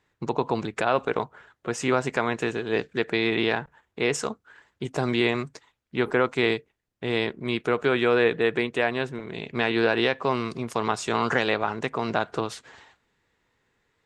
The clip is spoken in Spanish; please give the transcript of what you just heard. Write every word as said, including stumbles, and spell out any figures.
un poco complicado, pero pues sí, básicamente le, le pediría eso. Y también yo creo que eh, mi propio yo de, de veinte años me, me ayudaría con información relevante, con datos